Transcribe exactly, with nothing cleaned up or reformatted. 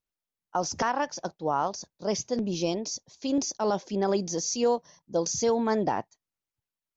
Els càrrecs actuals resten vigents fins a la finalització del seu mandat.